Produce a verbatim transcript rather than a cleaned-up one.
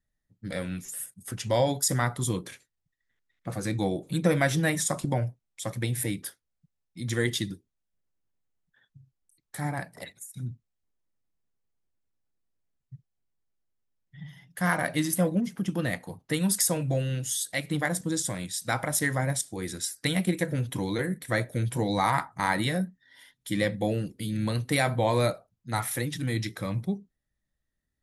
É um f- futebol que você mata os outros pra fazer gol. Então, imagina isso, só que bom. Só que bem feito. E divertido. Cara, é assim. Cara, existem algum tipo de boneco. Tem uns que são bons. É que tem várias posições. Dá pra ser várias coisas. Tem aquele que é controller, que vai controlar a área. Que ele é bom em manter a bola na frente do meio de campo.